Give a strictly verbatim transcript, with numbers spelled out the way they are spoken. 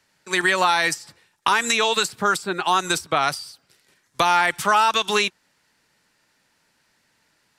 I realized I'm the oldest person on this bus by probably